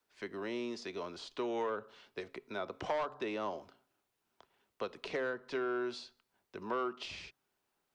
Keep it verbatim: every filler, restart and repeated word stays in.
figurines. They go in the store. They've now the park they own, but the characters, the merch,